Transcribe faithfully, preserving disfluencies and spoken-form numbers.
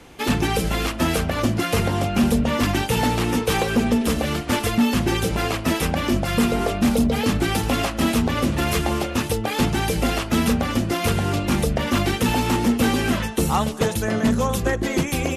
Aunque esté lejos de ti,